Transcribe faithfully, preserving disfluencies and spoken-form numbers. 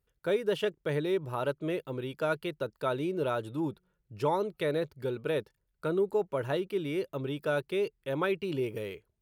कई दशक पहले भारत में अमरीका के तत्कालीन राजदूत, जॉन केनेथ गलब्रेथ, कनु को पढ़ाई के लिए अमरीका के एम आई टी ले गए.